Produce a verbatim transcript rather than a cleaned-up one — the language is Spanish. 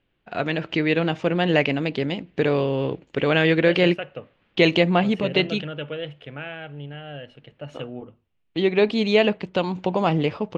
A menos que hubiera una forma en la que no me queme, pero, pero bueno, yo creo que Eso, el, exacto. que el que es más Considerando que hipotético, no te puedes quemar ni nada de eso, que estás seguro. yo creo que iría a los que están un poco más lejos,